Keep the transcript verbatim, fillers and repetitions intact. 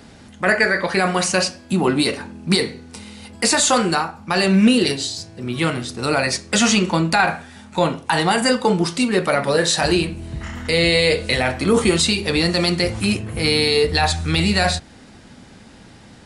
para que recogiera muestras y volviera. Bien, esa sonda vale miles de millones de dólares, eso sin contar con, además del combustible para poder salir, eh, el artilugio en sí, evidentemente, y eh, las medidas